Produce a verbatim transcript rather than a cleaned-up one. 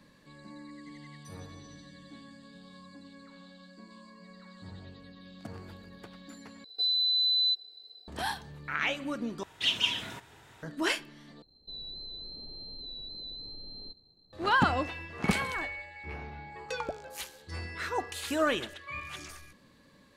I wouldn't go. What? Whoa! How curious.